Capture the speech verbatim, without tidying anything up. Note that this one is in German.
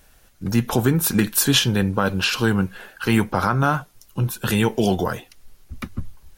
Die Provinz liegt zwischen den beiden Strömen Río Paraná und Río Uruguay.